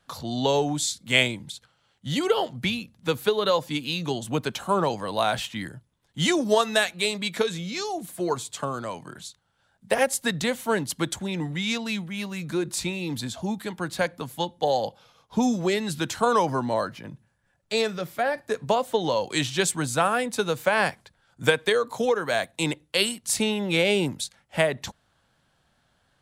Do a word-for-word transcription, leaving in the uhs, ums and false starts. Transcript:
close games. You don't beat the Philadelphia Eagles with a turnover last year. You won that game because you forced turnovers. That's the difference between really, really good teams, is who can protect the football, who wins the turnover margin. And the fact that Buffalo is just resigned to the fact that their quarterback in eighteen games had